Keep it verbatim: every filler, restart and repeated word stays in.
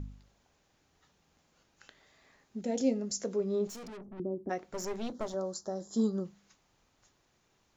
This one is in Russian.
далее нам с тобой не интересно болтать позови пожалуйста афину